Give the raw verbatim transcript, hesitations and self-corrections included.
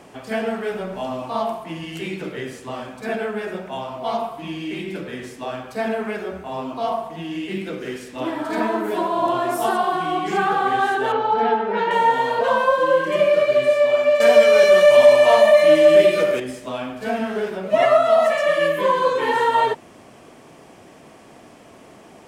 Tenor rhythm on offbeat, beat the bass line. Tenor rhythm on offbeat, beat the bass line. Tenor rhythm on offbeat, beat the bass line. Tenor rhythm on offbeat, beat the bass line. Tenor rhythm on offbeat, beat the bass line. Tenor rhythm on offbeat, beat the bass line. Tenor rhythm on offbeat, beat the bass line.